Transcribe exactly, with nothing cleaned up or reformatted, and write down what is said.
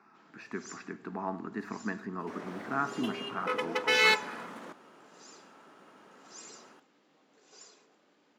stuk voor stuk te behandelen. Dit fragment ging over immigratie, maar ze praten ook over